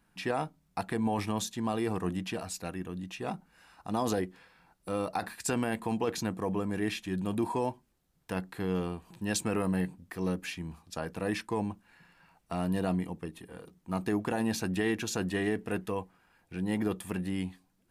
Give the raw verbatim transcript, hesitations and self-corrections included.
aké možnosti mali jeho rodičia a starí rodičia. A naozaj, ak chceme komplexné problémy riešiť jednoducho, tak nesmerujeme k lepším zajtrajškom. A nedá mi opäť. Na tej Ukrajine sa deje, čo sa deje, preto, že niekto tvrdí,